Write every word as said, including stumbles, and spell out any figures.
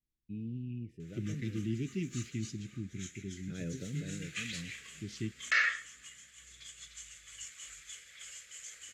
Isso, exatamente. No Mercado Livre eu tenho confiança de comprar, por exemplo. Ah, eu também, eu também. Eu sei que